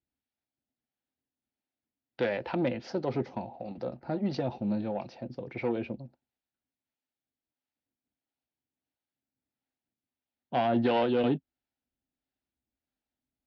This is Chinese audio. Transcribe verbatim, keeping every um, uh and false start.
对，他每次都是闯红灯，他遇见红灯就往前走，这是为什么呢？啊，有有